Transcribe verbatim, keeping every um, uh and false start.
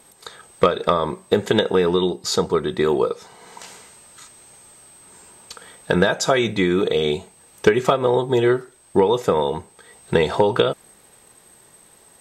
but um, infinitely a little simpler to deal with. And that's how you do a thirty-five millimeter roll of film in a Holga